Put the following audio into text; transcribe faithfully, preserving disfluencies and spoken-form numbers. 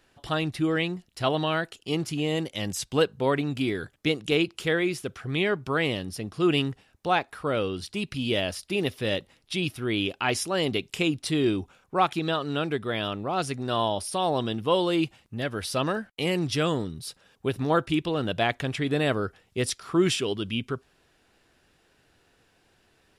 Alpine Touring, Telemark, N T N, and Split Boarding Gear. Bentgate carries the premier brands including Black Crows, D P S, Dynafit, G three, Icelandic, K two, Rocky Mountain Underground, Rosignol, Solomon, Volley, Never Summer, and Jones. With more people in the backcountry than ever, it's crucial to be prepared.